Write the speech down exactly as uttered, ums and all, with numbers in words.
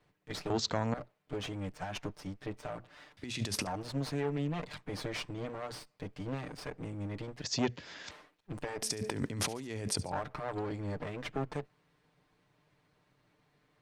ist losgegangen, du hast irgendwie zehn Stutz Eintritt gezahlt. Du bist in das Landesmuseum rein, ich bin sonst niemals dort rein, das hat mich irgendwie nicht interessiert. Und dann hat's dort im Foyer hat's eine Bar gehabt, wo irgendwie eine Band gespielt hat.